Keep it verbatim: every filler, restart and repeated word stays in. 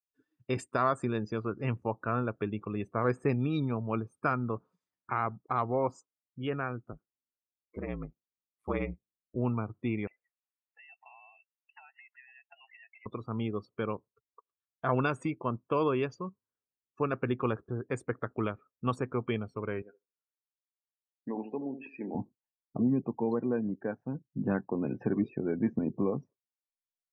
estaba silencioso, enfocado en la película, y estaba ese niño molestando a, a voz bien alta. Créeme, fue un martirio. Otros amigos, pero aún así, con todo y eso, fue una película espe- espectacular. No sé qué opinas sobre ella. Me gustó muchísimo. A mí me tocó verla en mi casa, ya con el servicio de Disney Plus.